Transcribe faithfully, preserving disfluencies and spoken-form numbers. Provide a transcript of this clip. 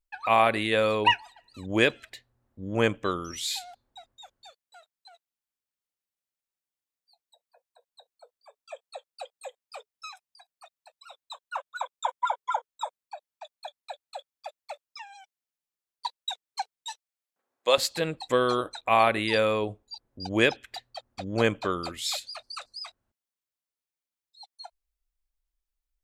audio whipped whimpers. Bustin' Fur audio whipped whimpers.